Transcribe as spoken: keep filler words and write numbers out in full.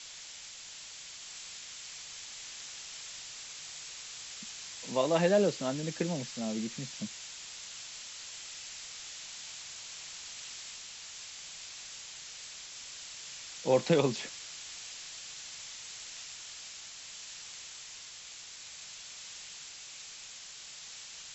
Vallahi helal olsun. Anneni kırmamışsın abi. Gitmişsin. Orta yolcu.